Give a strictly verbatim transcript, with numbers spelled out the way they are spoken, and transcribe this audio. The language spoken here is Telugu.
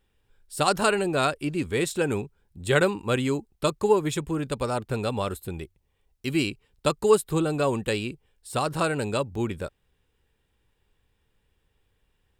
సాధారణంగా ఇది వేస్ట్లను జఢం మరియు తక్కువ విషపూరిత పదార్థంగా మారుస్తుంది, ఇవి తక్కువ స్థూలంగా ఉంటాయి, సాధారణంగా బూడిద.